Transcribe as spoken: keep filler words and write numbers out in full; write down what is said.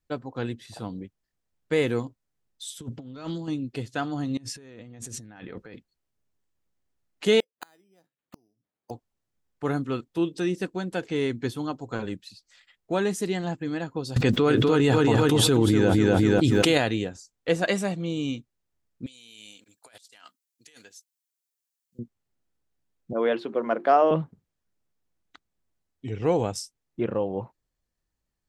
el apocalipsis zombie. Pero supongamos en que estamos en ese, en ese escenario, ¿ok? ¿Qué harías tú? O, por ejemplo, tú te diste cuenta que empezó un apocalipsis. ¿Cuáles serían las primeras cosas que tú, tú harías por, por tu seguridad? seguridad ¿Y qué harías? Esa, esa es mi, mi, mi cuestión, ¿entiendes? Me voy al supermercado. ¿Y robas? Y robo.